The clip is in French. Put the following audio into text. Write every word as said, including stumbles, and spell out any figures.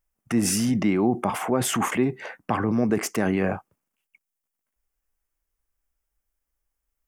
des idéaux parfois soufflés par le monde extérieur.